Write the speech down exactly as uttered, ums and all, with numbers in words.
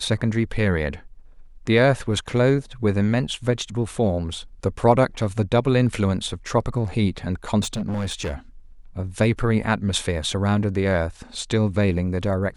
Secondary period. The Earth was clothed with immense vegetable forms, the product of the double influence of tropical heat and constant moisture. A vapory atmosphere surrounded the Earth, still veiling the direct